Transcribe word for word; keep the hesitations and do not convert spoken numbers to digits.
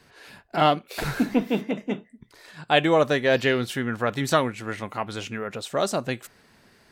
Um, I do want to thank uh, Jay Williams Friedman for our theme song, which is original composition you wrote just for us. I think